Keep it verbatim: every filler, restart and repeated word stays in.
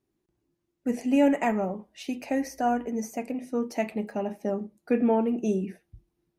With Leon Errol, she co-starred in the second full Technicolor film "Good Morning, Eve".